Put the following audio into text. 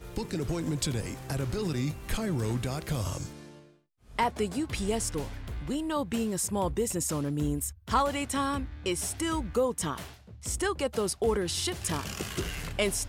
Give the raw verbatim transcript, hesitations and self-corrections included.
Book an appointment today at ability chiro dot com. At the U P S Store, we know being a small business owner means holiday time is still go time. Still get those orders shipped time. And still